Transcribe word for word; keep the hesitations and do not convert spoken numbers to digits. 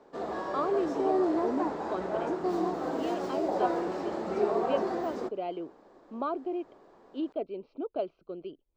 All India women's conference ఏఐడబ్ల్యూసీ వ్యవస్థాపకురాలు Margaret ఈ cousins ను కలుసుకుంది.